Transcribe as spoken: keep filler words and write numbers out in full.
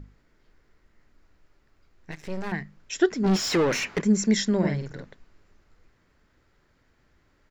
Афина, что ты несешь? Это не смешной анекдот.